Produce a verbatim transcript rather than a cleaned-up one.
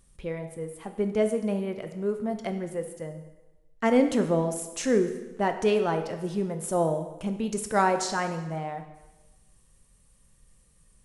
Appearances have been designated as movement and resistance. At intervals, truth, that daylight of the human soul, can be descried shining there.